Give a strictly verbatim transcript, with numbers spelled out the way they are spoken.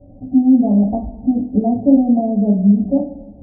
Dans la partie l'enseignement aux adultes.